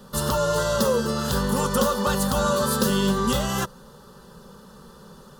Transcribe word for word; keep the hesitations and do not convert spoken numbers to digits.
Гудок батьковський.